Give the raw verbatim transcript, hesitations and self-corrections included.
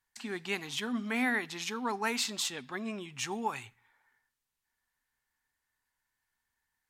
ask you again, is your marriage, is your relationship bringing you joy?